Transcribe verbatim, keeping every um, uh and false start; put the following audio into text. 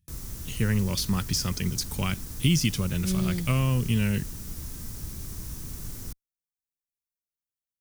hearing loss might be something that's quite easy to identify. Mm. Like, oh, you know,